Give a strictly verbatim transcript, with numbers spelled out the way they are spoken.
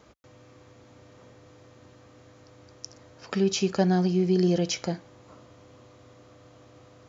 включи канал ювелирочка